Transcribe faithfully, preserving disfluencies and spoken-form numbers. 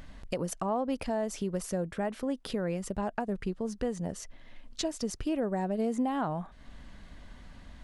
It was all because he was so dreadfully curious about other people's business, just as Peter Rabbit is now.